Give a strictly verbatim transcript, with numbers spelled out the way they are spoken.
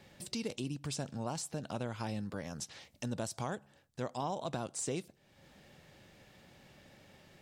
fifty to eighty percent less than other high-end brands. And the best part? They're all about safe,